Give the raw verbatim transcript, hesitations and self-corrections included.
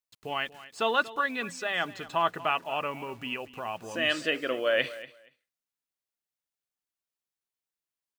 point. So let's bring in Sam to talk about automobile problems. Sam, take it away.